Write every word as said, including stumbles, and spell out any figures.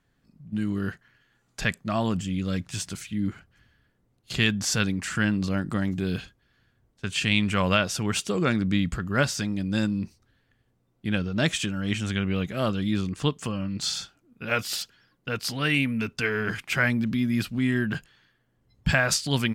newer technology. Like just a few kids setting trends aren't going to to change all that. So we're still going to be progressing, and then, you know, the next generation is going to be like, oh, they're using flip phones. That's that's lame that they're trying to be these weird past living